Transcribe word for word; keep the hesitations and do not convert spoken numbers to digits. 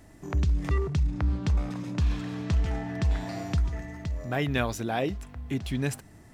Miners Light est une